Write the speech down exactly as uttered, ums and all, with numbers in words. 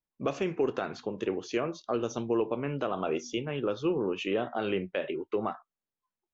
Va fer importants contribucions al desenvolupament de la medicina i la zoologia en l'Imperi Otomà.